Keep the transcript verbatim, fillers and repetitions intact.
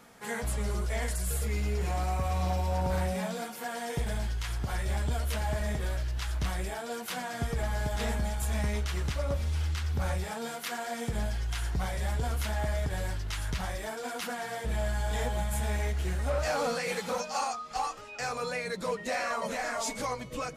Got to ecstasy, oh. My elevator, my elevator, my elevator. Let me take you up. My elevator, my elevator, my elevator. Let me take you up. Elevator go up, up. Elevator go down, down. She call me plug